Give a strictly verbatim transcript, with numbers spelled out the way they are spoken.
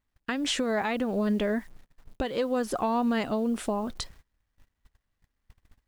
I'm sure I don't wonder, but it was all my own fault.